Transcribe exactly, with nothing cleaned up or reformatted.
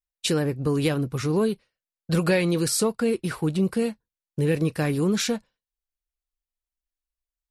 Человек был явно пожилой, другая невысокая и худенькая, наверняка юноша.